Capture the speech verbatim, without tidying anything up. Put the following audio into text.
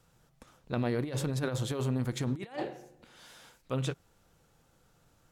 La mayoría suelen ser asociados a una infección viral. Entonces,